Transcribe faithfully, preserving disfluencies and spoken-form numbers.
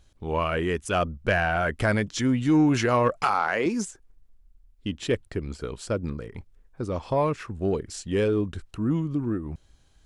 Why, it's a bear. Cannot you use your eyes?" He checked himself suddenly, as a harsh voice yelled through the room.